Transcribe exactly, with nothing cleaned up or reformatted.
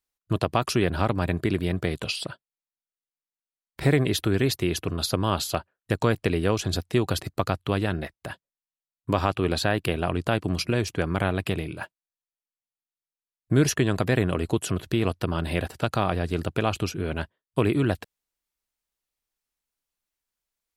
mutta paksujen harmaiden pilvien peitossa. Perrin istui ristiistunnassa maassa ja koetteli jousensa tiukasti pakattua jännettä. Vahatuilla säikeillä oli taipumus löystyä märällä kelillä. Myrsky, jonka Perrin oli kutsunut piilottamaan heidät taka-ajajilta pelastusyönä, oli yllättävän